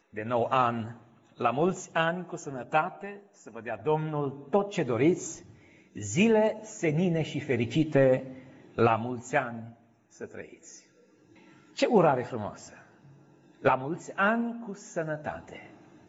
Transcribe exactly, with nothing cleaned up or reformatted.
de nou an, la mulți ani cu sănătate, să vă dea Domnul tot ce doriți, zile senine și fericite, la mulți ani să trăiți. Ce urare frumoasă! La mulți ani cu sănătate!